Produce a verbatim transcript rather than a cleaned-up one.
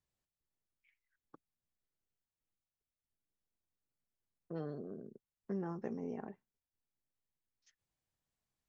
Mm, no, de media hora.